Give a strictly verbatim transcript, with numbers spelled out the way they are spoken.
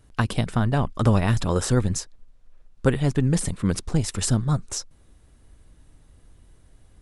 I can't find out, although I asked all the servants. But it has been missing from its place for some months.